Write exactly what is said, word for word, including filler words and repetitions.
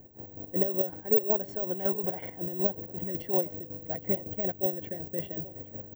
The Nova, I didn't want to sell the Nova, but I, I've been left with no choice. I can't, can't afford the transmission.